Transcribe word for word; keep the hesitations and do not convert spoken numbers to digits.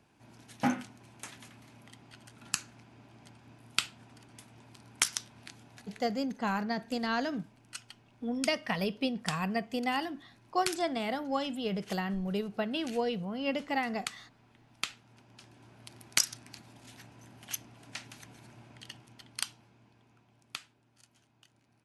இத்ததின் காரணத்தினாலும் உண்ட களைப்பின் காரணத்தினாலும் கொஞ்ச நேரம் ஓய்வு எடுக்கலான்னு முடிவு பண்ணி ஓய்வும் எடுக்கிறாங்க.